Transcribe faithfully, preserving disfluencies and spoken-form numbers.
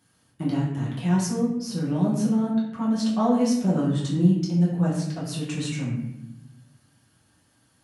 And at that castle Sir Launcelot promised all his fellows to meet in the quest of Sir Tristram.